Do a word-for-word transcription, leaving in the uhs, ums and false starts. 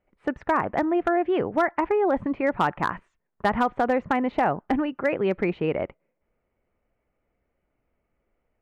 Subscribe and leave a review wherever you listen to your podcasts. That helps others find the show, and we greatly appreciate it.